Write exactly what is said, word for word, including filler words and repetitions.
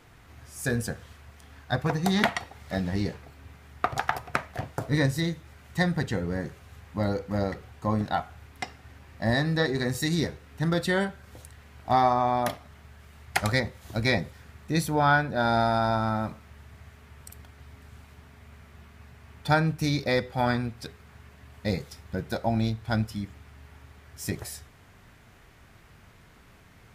sensor. I put it here and here. You can see temperature will, will, will going up. And uh, you can see here, temperature, uh, okay, again, this one, uh, twenty-eight point eight, but only twenty-six.